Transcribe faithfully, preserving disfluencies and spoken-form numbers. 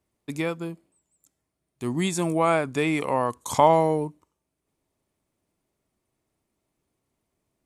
together, the reason why they are called